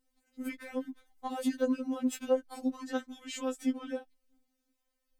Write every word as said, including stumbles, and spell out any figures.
વિક્રમ, આજે તમે મંચ પર ખૂબ જ આત્મવિશ્વાસથી બોલ્યા.